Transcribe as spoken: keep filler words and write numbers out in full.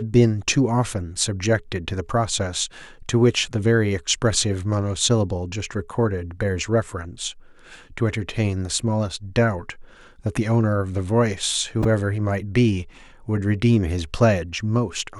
been too often subjected to the process to which the very expressive monosyllable just recorded bears reference, to entertain the smallest doubt that the owner of the voice, whoever he might be, would redeem his pledge most